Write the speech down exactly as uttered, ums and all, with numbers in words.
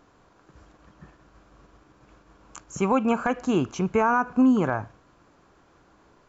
сегодня хоккей чемпионат мира